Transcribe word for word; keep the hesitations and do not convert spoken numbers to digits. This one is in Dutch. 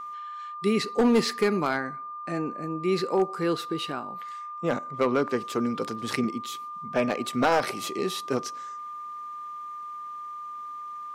Die is onmiskenbaar en, en die is ook heel speciaal. Ja, wel leuk dat je het zo noemt, dat het misschien iets, bijna iets magisch is. Dat